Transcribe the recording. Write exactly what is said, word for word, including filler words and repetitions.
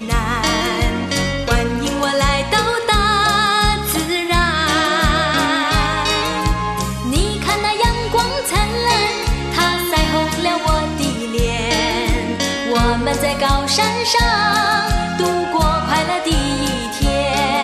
在高山上度过快乐的一天。